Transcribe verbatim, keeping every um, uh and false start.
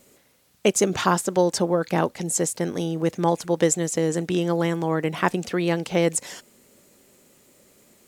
It's impossible to work out consistently with multiple businesses and being a landlord and having three young kids.